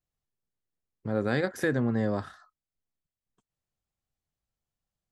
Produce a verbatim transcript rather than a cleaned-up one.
まだ大学生でもねえわ。